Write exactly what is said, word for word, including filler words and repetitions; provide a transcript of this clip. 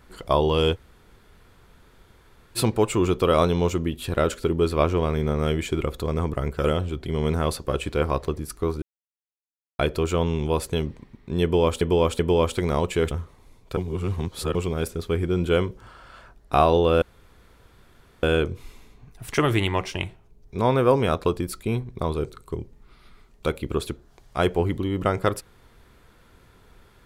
ale som počul, že to reálne môže byť hráč, ktorý bude zvažovaný na najvyššie draftovaného brankára, že tým en há el sa páči tá jeho atletickosť. Aj to, že on vlastne nebol až, nebol až, nebol až tak na očiach, tam už sa môže nájsť ten svoj hidden gem, ale... V čom je výnimočný? No on je veľmi atletický, naozaj tako, taký proste aj pohyblivý brankár.